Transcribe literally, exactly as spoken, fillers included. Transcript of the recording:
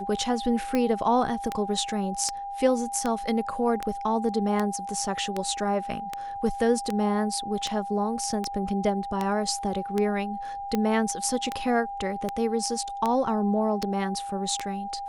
which has been freed of all ethical restraints, feels itself in accord with all the demands of the sexual striving, with those demands which have long since been condemned by our aesthetic rearing, demands of such a character that they resist all our moral demands for restraint.